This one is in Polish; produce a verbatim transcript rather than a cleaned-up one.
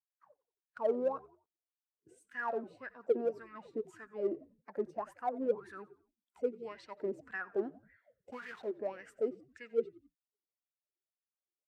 Starał się o tym Jezu myśleć sobie, aby cię stworzył. Ty wiesz, jaką jest prawdą. Ty wiesz, jaka jesteś. Ty wiesz,